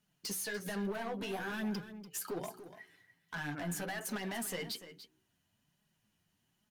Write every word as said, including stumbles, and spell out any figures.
to serve them well beyond school. Um, and so that's my message.